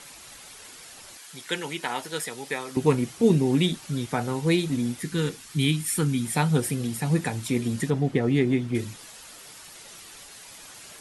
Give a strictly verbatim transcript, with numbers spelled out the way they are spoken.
你更容易达到这个小目标。如果你不努力，你反而会离这个你生理上和心理上会感觉离这个目标越来越远。